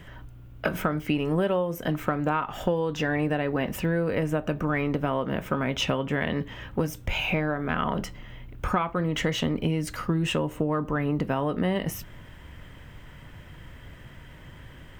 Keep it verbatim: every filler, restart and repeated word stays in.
from feeding littles and from that whole journey that I went through is that the brain development for my children was paramount. Proper nutrition is crucial for brain development.